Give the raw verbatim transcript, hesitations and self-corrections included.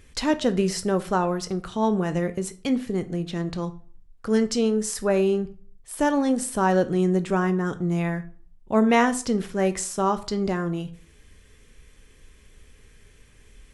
Touch of these snow flowers in calm weather is infinitely gentle, glinting, swaying, settling silently in the dry mountain air, or massed in flakes soft and downy.